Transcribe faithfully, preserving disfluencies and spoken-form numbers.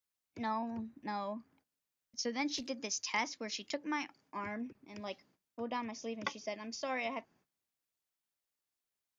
No, no. So then she did this test where she took my arm and like pulled down my sleeve and she said, "I'm sorry, I have